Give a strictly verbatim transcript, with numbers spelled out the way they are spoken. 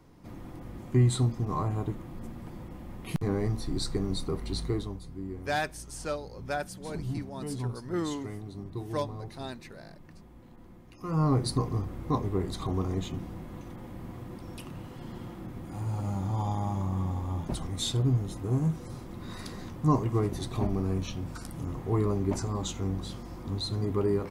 be something that I had a you know, into your skin and stuff. Just goes onto the. Uh, that's so. That's what he wants to remove from the contract. Well, it's not the not the greatest combination. Uh, twenty-seven is there. Not the greatest combination. Uh, oil and guitar strings. As anybody else.